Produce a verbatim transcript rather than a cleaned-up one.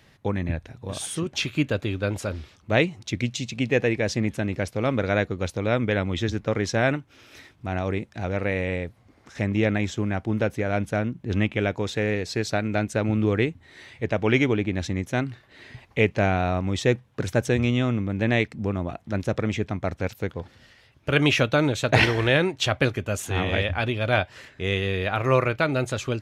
oneneratakoa. Zu txikitatik dantzan. Bai, txikitsi txikitetatik hasi nintzen ikastolan, Bergarako ikastolan, bera Moises etorri zan, baina hori, aberre jendia naizun apuntatzia dantzan, ez nekelako ze, ze zan dantza mundu hori, eta poliki-polikin hasi nintzen. Eta Moisek prestatzen ginen, denaik, bueno, ba, dantza premixoetan parte hartzeko. Premixotan, esaten dugunean, txapelketaz ah, bai. e, ari gara. E, arlo horretan, dantza